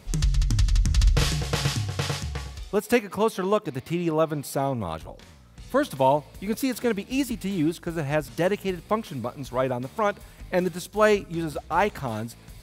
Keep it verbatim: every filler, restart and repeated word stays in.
Let's take a closer look at the T D eleven sound module. First of all, you can see it's going to be easy to use because it has dedicated function buttons right on the front, and the display uses icons